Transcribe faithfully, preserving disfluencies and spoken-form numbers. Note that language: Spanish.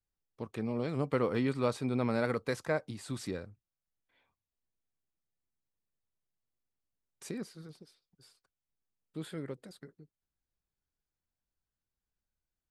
porque no lo es, ¿no? Pero ellos lo hacen de una manera grotesca y sucia. Sí, es, es, es- es sucio y grotesco.